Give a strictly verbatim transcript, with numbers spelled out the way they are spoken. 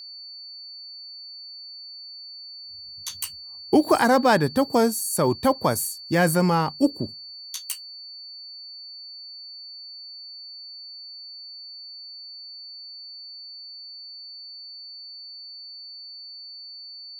Uku a raba da takwas sau takwas ya zama uku.